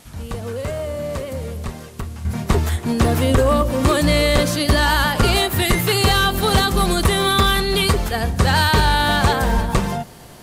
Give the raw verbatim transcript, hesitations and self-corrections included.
Ndaviro kumoneshila ififi ya fula kumutima wanditata